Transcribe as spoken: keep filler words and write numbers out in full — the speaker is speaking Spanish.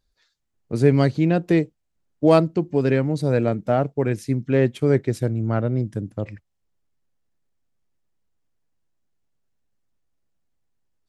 O sea, imagínate cuánto podríamos adelantar por el simple hecho de que se animaran a intentarlo.